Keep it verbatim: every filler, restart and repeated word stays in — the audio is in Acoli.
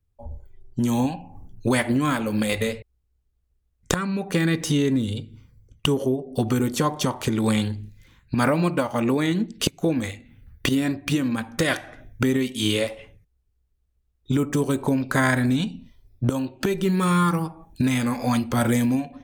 nyo wek nywal omede. Tam mukene tye ni tuku obedo cok cok ki lweny, maromo doko lweny ki kume pien piem matek bedo iye. Lutuku kum kare ni dong pe gimaro neno ony pa remo